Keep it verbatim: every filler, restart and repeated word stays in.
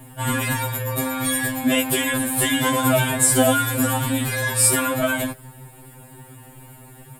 Make you feel like so right, so right.